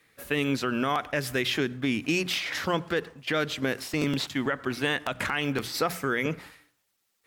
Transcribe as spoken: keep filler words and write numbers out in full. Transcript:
things are not as they should be. Each trumpet judgment seems to represent a kind of suffering